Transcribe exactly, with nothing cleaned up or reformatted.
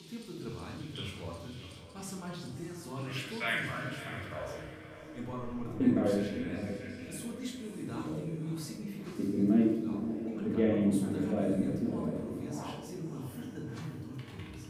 O tempo de trabalho e transportes passa mais de dez horas todos os dias. Embora o número de membros seja grande, a sua disponibilidade diminuiu significativamente em Portugal. O mercado consulta rapidamente pode, por vezes, ser uma verdadeira dor de cabeça.